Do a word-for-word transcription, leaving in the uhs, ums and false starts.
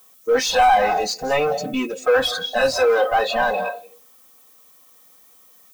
Versailles is claimed to be the first Azerbaijani